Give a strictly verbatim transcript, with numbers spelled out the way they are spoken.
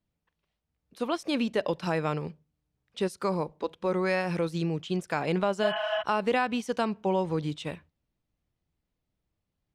Co vlastně víte o Tchaj-wanu? Česko ho podporuje, hrozí mu čínská invaze a vyrábí se tam polovodiče.